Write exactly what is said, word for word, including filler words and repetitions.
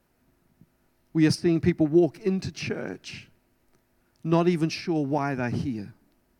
We are seeing people walk into church not even sure why they're here.